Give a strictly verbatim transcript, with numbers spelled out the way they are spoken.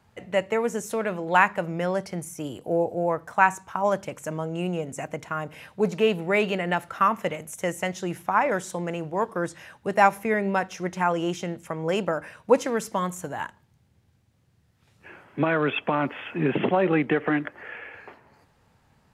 that there was a sort of lack of militancy or, or class politics among unions at the time, which gave Reagan enough confidence to essentially fire so many workers without fearing much retaliation from labor. What's your response to that? My response is slightly different.